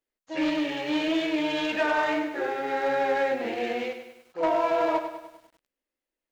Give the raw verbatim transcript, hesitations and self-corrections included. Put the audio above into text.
Sieh dein König kommt.